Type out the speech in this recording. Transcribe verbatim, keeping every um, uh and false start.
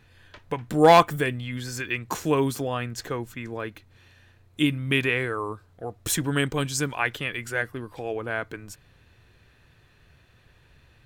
But Brock then uses it and clotheslines Kofi, like, in midair. Or Superman punches him. I can't exactly recall what happens.